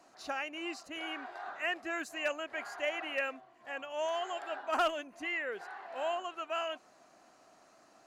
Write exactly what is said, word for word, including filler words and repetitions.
Chinese team enters the Olympic Stadium, and all of the volunteers, all of the volunteers,